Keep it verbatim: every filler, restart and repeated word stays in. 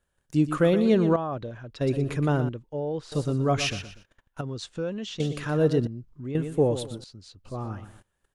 The Ukrainian Rada had taken command of all southern Russia and was furnishing Kaledin reinforcements and supply.